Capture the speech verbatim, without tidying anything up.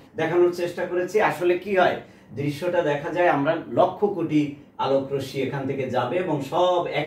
দেখানোর চেষ্টা করেছি আসলে কি হয়, দৃশ্যটা দেখা যায় আমরা লক্ষ কোটি আলোক রশ্মি এখান থেকে যাবে এবং সব